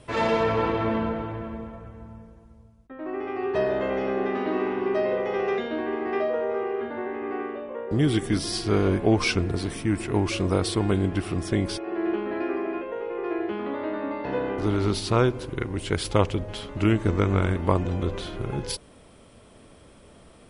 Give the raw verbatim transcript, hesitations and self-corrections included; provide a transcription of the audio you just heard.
Music is an ocean, as a huge ocean. There are so many different things. There is a side which I started doing and then I abandoned it. It's